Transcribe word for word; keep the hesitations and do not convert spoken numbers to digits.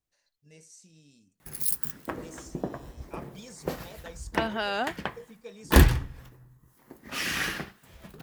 nesse, nesse abismo, né, da escuridão. Aham. Você fica ali só...